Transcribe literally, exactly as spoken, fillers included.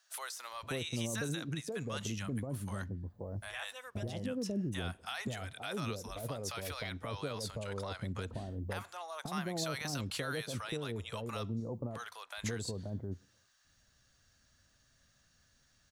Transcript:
Forcing him up, but he, he says that, but he's been bungee jumping before. before. Yeah, I've never bungee jumped. Yeah, I enjoyed it. I thought it was a lot of fun, so I feel like I'd probably also enjoy climbing, but I haven't done a lot of climbing, so I guess I'm curious, right? Like when you open up Vertical Adventures,